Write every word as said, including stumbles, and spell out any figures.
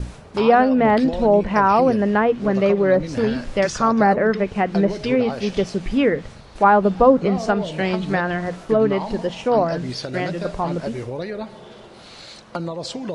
The young men told how, in the night when they were asleep, their comrade Ervik had mysteriously disappeared, while the boat in some strange manner had floated to the shore and stranded upon the beach.